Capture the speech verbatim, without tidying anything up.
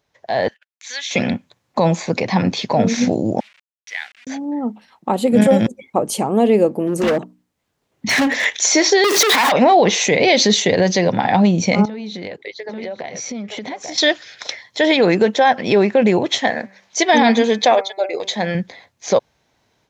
呃咨询公司给他们提供服务，这样子。哦，哇，这个专业好强啊，嗯、这个工作。其实就还好，因为我学也是学的这个嘛，然后以前就一直也对这个比较感兴趣。它其实就是有一个专有一个流程，基本上就是照这个流程走。